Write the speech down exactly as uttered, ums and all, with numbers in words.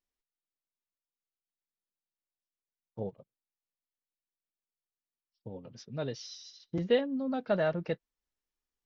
そうなんそうなんですよ。なので、自然の中で歩け